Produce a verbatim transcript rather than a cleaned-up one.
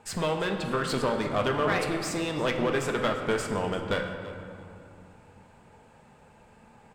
this moment versus all the other moments right. we've seen? Like, what is it about this moment that